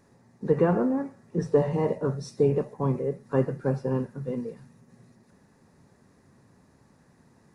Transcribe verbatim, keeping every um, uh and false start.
The Governor is the head of a state appointed by the President of India.